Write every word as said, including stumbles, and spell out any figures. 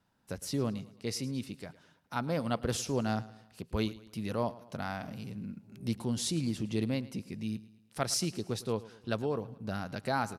che significa a me una persona, che poi ti dirò tra i, di consigli, suggerimenti che di far sì che questo lavoro da, da casa,